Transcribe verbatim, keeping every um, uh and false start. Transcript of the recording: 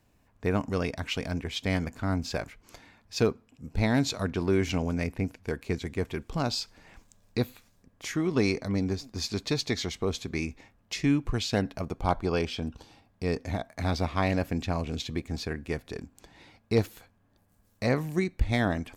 They don't really actually understand the concept. So parents are delusional when they think that their kids are gifted. Plus, if truly, I mean, this, the statistics are supposed to be two percent of the population it ha- has a high enough intelligence to be considered gifted. If every parent